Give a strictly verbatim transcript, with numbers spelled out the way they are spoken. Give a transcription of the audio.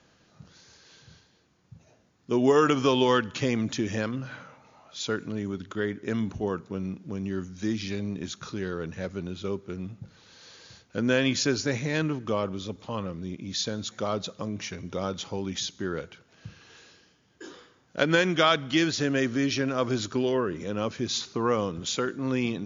The word of the Lord came to him, certainly with great import when, when your vision is clear and heaven is open. And then he says the hand of God was upon him. He sensed God's unction, God's Holy Spirit. And then God gives him a vision of his glory and of his throne. Certainly in